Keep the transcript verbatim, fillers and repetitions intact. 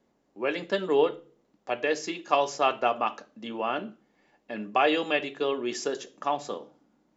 Wellington Road, Pardesi Khalsa Dharmak Diwan and Biomedical Research Council.